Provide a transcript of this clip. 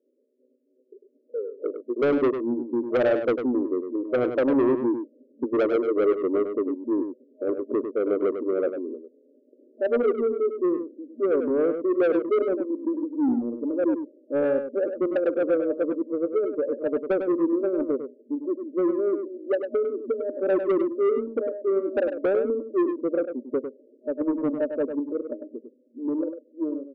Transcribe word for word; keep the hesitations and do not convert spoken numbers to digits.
Sicuramente di quarantacinque cinquanta minuti sicuramente sarete molto di più anche questa è la prima rapina. Sapete che insieme sulla riforma di Pellegrino, che magari può sembrare cosa una cosa di professionalità, è stato poco illuminato in questi sei mesi di attenzione per avere entra entra bene e soprattutto ha comunque un passaggio importante nell'azione